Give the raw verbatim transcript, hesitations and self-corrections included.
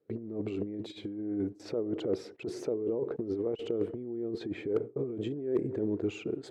powinno brzmieć cały czas, przez cały rok, zwłaszcza w miłującej się rodzinie i temu też